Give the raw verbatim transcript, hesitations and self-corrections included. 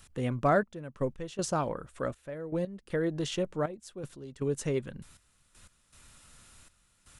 They embarked in a propitious hour, for a fair wind carried the ship right swiftly to its haven.